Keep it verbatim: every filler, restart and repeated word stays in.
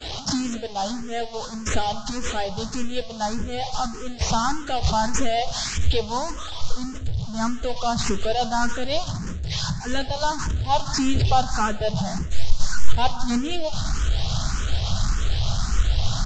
चीज बनाई है वो इंसान के फायदे के लिए बनाई है। अब इंसान का फर्ज है कि वो इन नियामतों का शुक्र अदा करे। अल्लाह ताला हर चीज पर कादिर है, हर यानी